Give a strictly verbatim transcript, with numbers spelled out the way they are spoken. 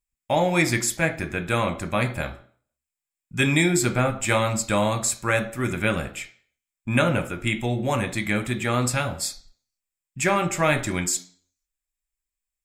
always expected the dog to bite them. The news about John's dog spread through the village. None of the people wanted to go to John's house. John tried to inst-